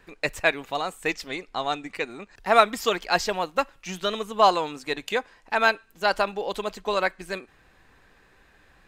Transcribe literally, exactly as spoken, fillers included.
Ethereum falan seçmeyin. Aman dikkat edin. Hemen bir sonraki aşamada da cüzdanımızı bağlamamız gerekiyor. Hemen zaten bu otomatik olarak bizim